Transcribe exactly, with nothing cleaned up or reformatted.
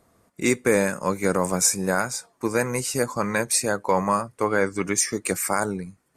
είπε ο γερο-Βασιλιάς, που δεν είχε χωνέψει ακόμα το γαϊδουρίσιο κεφάλι.